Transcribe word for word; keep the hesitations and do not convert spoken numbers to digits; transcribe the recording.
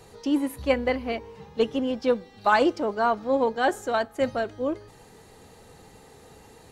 चीज़ इसके अंदर है, लेकिन ये जो बाइट होगा वो होगा स्वाद से भरपूर।